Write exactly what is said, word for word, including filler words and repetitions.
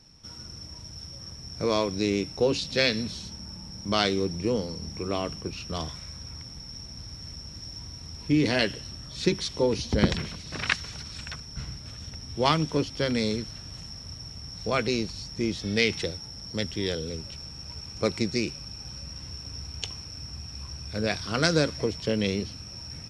about the questions by Arjuna to Lord Krishna. He had six questions. One question is, what is this nature, material nature, Prakriti? And another question is,